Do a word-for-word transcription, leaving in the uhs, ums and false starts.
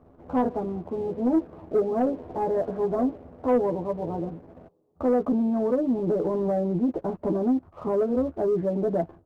Картаның көмегімен оңай әрі жылдам тауып алуға болады. Қала күніне орай мұндай онлайн гид Астананың халықаралық әуежайында да